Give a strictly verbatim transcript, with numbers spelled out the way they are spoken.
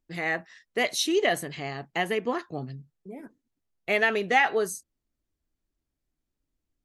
have that she doesn't have as a Black woman. Yeah. And I mean, that was